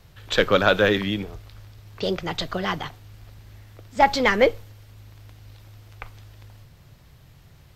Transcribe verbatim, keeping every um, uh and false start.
Czekolada i wino. Piękna czekolada. Zaczynamy?